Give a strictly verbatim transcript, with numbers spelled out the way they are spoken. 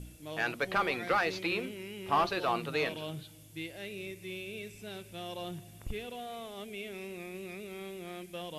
and becoming dry steam passes on to the engine.